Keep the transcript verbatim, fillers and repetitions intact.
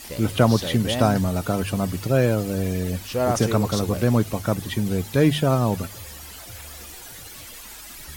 אלף תשע מאות תשעים ושתיים, הלהקה הראשונה ביטרייר, הוציאה כמה קלטות דמו, התפרקה ב-תשעים ותשע, או ב...